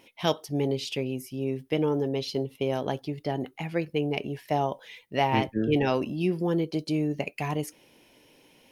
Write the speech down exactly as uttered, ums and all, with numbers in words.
helped ministries, you've been on the mission field, like you've done everything that you felt that, Mhm. you know, you wanted to do, that God has